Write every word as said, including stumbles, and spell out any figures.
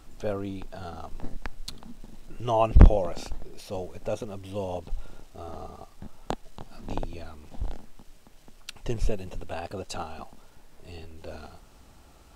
very um, non-porous, so it doesn't absorb uh, the um, thinset into the back of the tile, and uh,